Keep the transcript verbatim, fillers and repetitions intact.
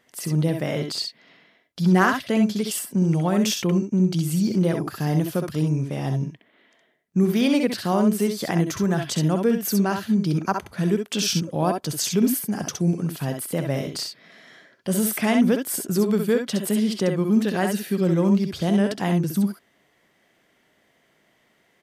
der Welt. Die nachdenklichsten neun Stunden, die Sie in der Ukraine verbringen werden. Nur wenige trauen sich, eine Tour nach Tschernobyl zu machen, dem apokalyptischen Ort des schlimmsten Atomunfalls der Welt. Das ist kein Witz, so bewirbt tatsächlich der berühmte Reiseführer Lonely Planet einen Besuch